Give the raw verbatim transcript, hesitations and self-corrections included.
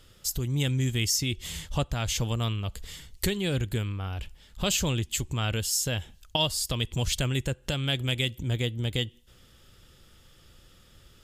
azt, hogy milyen művészi hatása van annak. Könyörgöm már, hasonlítsuk már össze azt, amit most említettem meg, meg egy, meg egy, meg egy